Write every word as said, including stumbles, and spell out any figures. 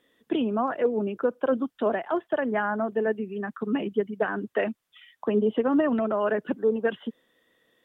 primo e unico traduttore australiano della Divina Commedia di Dante. Quindi secondo me è un onore per l'università